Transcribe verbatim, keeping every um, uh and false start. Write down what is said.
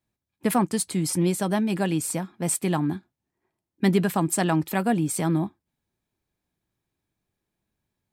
Det fantes tusenvis av dem i Galicia, vest i landet, men de befant seg langt fra Galicia nå.